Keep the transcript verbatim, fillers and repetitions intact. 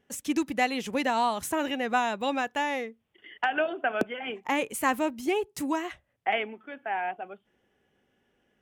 Skidoo puis d'aller jouer dehors. Sandrine Hébert, bon matin! Allô, ça va bien? Hey, ça va bien, toi? Hey, Moukou, ça, ça va